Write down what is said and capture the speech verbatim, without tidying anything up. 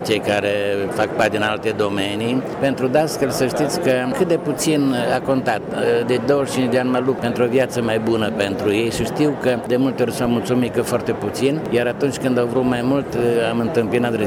Cei care fac parte din alte domenii, pentru dascăl să știți că cât de puțin a contat. De douăzeci și cinci de ani mă lupt pentru o viață mai bună pentru ei și știu că de multe ori s-au mulțumit că foarte puțin, iar atunci când au vrut mai mult am întâmpinat